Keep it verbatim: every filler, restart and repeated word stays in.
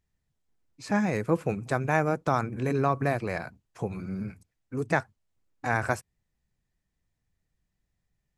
ใช่เพราะผมจำได้ว่าตอนเล่นรอบแรกเลยอะผมรู้จักอ่า